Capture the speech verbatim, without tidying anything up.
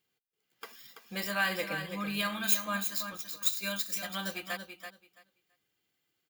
Més avall d'aquest mur hi ha unes quantes construccions que semblen habitatges.